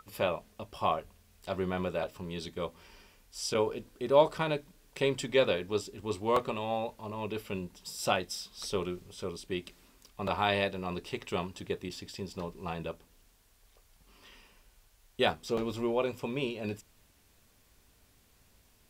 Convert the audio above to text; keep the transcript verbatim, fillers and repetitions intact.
fell apart. I remember that from years ago. So it, it all kind of came together. It was it was work on all on all different sides, so to so to speak, on the hi-hat and on the kick drum to get these sixteenth note lined up. Yeah, so it was rewarding for me, and it's